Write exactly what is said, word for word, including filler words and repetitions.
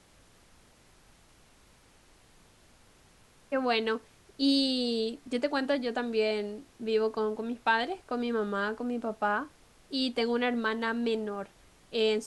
Qué bueno. Y yo te cuento, yo también vivo con, con mis padres, con mi mamá, con mi papá y tengo una hermana menor.